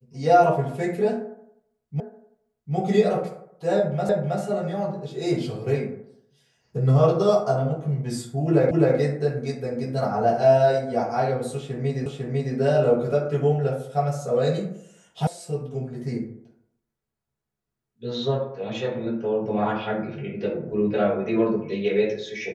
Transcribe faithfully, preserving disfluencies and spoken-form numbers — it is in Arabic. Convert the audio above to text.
يعرف الفكرة، ممكن يقرا كتاب مثلا مثلا يقعد ايه شهرين. النهارده انا ممكن بسهوله بسهولة جدا جدا جدا على اي حاجه من السوشيال ميديا السوشيال ميديا ده لو كتبت جمله في خمس ثواني حصلت جملتين. بالظبط، انا شايف ان انت برضه معاك حق في اللي انت بتقوله ده، ودي برضه من ايجابيات السوشيال